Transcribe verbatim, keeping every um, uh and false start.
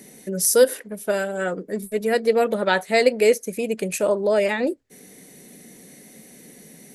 من الصفر. فالفيديوهات دي برضو هبعتها لك، جايز تفيدك ان شاء الله يعني.